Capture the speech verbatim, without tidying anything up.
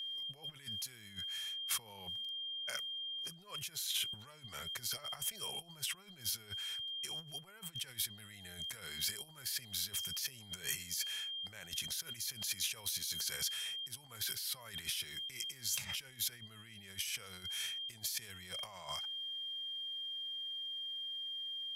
what will it do for uh, not just Roma? Because I, I think almost Roma is a it, wherever Jose Mourinho goes, it almost seems as if the team that he's managing, certainly since his Chelsea success, is almost a side issue. It is Jose Mourinho's show in Serie A.